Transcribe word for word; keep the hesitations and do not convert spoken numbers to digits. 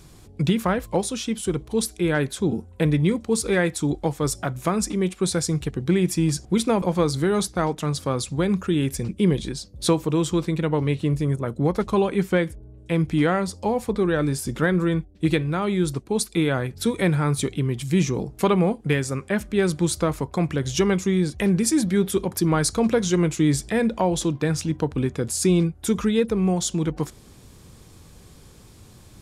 D five also ships with a Post A I tool, and the new Post A I tool offers advanced image processing capabilities, which now offers various style transfers when creating images. So for those who are thinking about making things like watercolor effect, M P Rs, or photorealistic rendering, you can now use the Post A I to enhance your image visual. Furthermore, there's an F P S booster for complex geometries, and this is built to optimize complex geometries and also densely populated scene to create a more smoother performance.